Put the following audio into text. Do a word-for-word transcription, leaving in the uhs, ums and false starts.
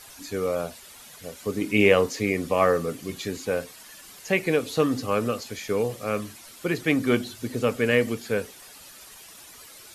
to uh, uh, for the E L T environment, which has uh, taken up some time, that's for sure. Um, but it's been good because I've been able to